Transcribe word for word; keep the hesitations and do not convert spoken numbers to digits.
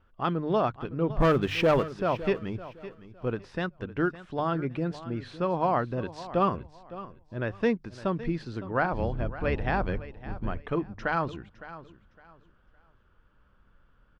I'm in luck that no part of the shell itself hit me, but it sent the dirt flying against me so hard that it stung, and I think that some pieces of gravel have played havoc with my coat and trousers.